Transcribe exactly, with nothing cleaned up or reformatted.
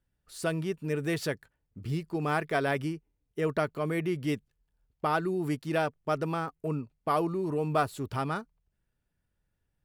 सङ्गीत निर्देशक भी कुमारका लागि एउटा कमेडी गीत पालू विकिरा पद्मा उन पाउलू रोम्बा सुथामा?